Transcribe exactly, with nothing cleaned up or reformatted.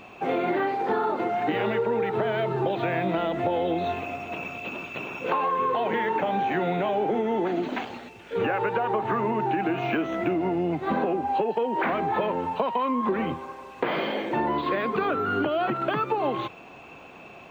Yummy fruity pebbles in our bowls. Oh, oh, here comes you-know-who. Yabba-dabba fruit, delicious do. Oh, ho, ho, I'm hu- hungry. Santa, my pebbles!